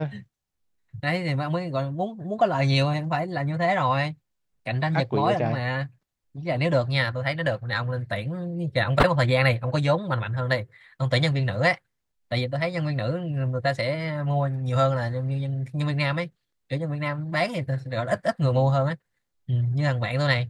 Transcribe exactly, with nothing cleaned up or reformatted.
Đấy thì mà mới gọi muốn muốn có lời nhiều thì không phải là như thế rồi, cạnh tranh giật Ác quỷ mối vậy lên trời. mà. Với lại nếu được nha, tôi thấy nếu được nè, ông lên tuyển, chờ ông tới một thời gian đi, ông có vốn mạnh mạnh hơn đi, ông tuyển nhân viên nữ ấy. Tại vì tôi thấy nhân viên nữ người ta sẽ mua nhiều hơn là nhân viên nhân, nhân viên nam ấy. Kiểu nhân viên nam bán thì tôi gọi là ít ít người mua hơn ấy. Ừ, như thằng bạn tôi này,